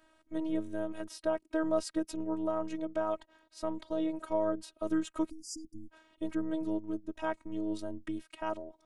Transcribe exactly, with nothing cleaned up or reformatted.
Many of them had stacked their muskets and were lounging about, some playing cards, others cooking supper, intermingled with the pack mules and beef cattle.